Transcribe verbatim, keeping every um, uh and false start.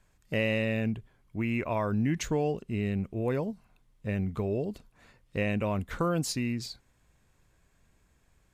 and we are neutral in oil and gold, and on currencies